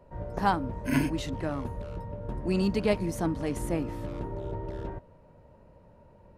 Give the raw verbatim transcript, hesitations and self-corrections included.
Come, we should go. We need to get you someplace safe.